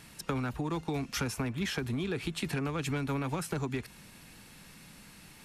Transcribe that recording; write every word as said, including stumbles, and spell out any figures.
Spełna pół roku. Przez najbliższe dni Lechici trenować będą na własnych obiektach.